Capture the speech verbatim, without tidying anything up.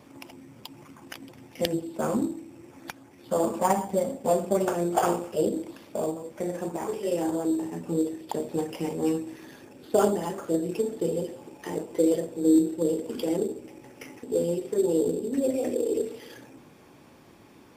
and some. So that's it, one forty-nine point eight. So it's going to come back. Yeah, I'm back. Let me just adjust my camera. So I'm back, so as you can see, I did lose weight again. Yay for me. Yay.